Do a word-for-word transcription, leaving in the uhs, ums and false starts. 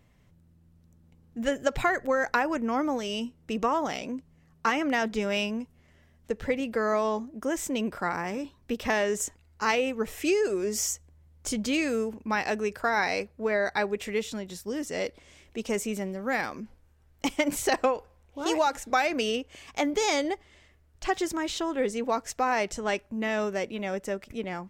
The the part where I would normally be bawling, I am now doing the pretty girl glistening cry because I refuse to do my ugly cry where I would traditionally just lose it because he's in the room. And so what? He walks by me and then touches my shoulder as he walks by to like know that, you know, it's okay, you know,